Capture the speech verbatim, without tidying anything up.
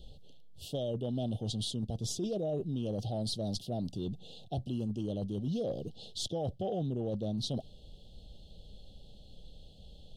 för de människor som sympatiserar med att ha en svensk framtid att bli en del av det vi gör. Skapa områden som